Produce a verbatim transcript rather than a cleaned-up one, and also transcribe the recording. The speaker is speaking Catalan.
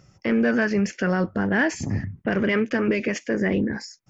Hem de desinstal·lar el pedaç, perdrem també aquestes eines.